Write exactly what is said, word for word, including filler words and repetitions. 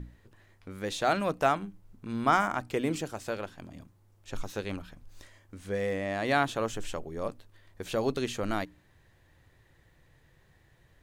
ושאלנו אותם, מה הכלים שחסר לכם היום, שחסרים לכם? והיה שלוש אפשרויות. אפשרות ראשונה,